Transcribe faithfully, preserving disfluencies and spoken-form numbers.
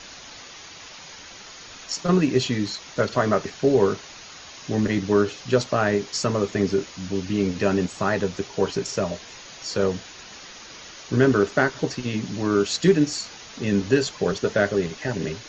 Some of the issues that I was talking about before were made worse just by some of the things that were being done inside of the course itself. So remember, faculty were students in this course, the Faculty Academy,